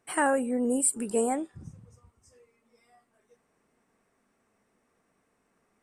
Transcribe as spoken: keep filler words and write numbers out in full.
How your niece began?